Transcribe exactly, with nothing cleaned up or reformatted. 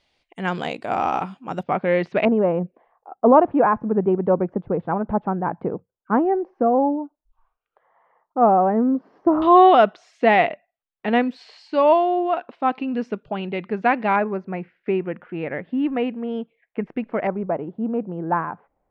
And I'm like, ah, oh, motherfuckers. But anyway, a lot of you asked about the David Dobrik situation. I want to touch on that too. I am so, oh, I'm so upset. And I'm so fucking disappointed because that guy was my favorite creator. He made me, can speak for everybody. He made me laugh.